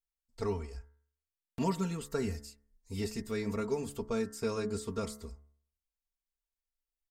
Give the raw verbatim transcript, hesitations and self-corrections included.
Троя. Можно ли устоять, если твоим врагом выступает целое государство?